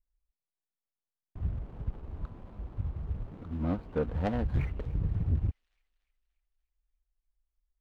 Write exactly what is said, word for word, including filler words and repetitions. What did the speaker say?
Must have hatched.